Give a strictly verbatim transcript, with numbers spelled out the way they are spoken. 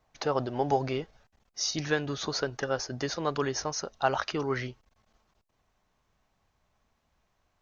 De Montbourguet, Sylvain Douceau s'intéresse dès son adolescence à l'archéologie.